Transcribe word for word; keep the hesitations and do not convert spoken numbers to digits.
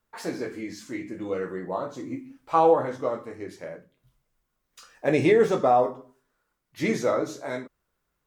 as if he's free to do whatever he wants. He, power has gone to his head. And he hears about Jesus, and